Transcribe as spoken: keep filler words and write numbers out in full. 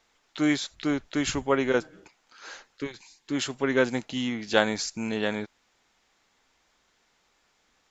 তুই তুই তুই সুপারি গাছ তুই তুই সুপারি গাছ নিয়ে কি জানিস, নিয়ে জানিস?